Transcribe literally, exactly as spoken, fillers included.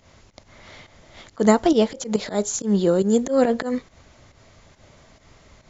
куда поехать отдыхать с семьей недорого